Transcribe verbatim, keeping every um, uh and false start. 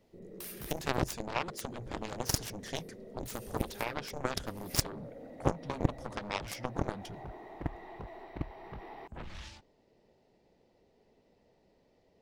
Internationale zum imperialistischen Krieg und zur proletarischen Weltrevolution. Grundlegende programmatische Dokumente.